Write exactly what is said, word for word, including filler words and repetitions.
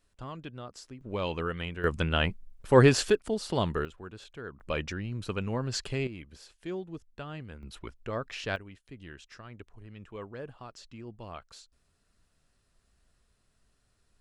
Tom did not sleep well the remainder of the night, for his fitful slumbers were disturbed by dreams of enormous caves filled with diamonds, with dark, shadowy figures trying to put him into a red-hot steel box.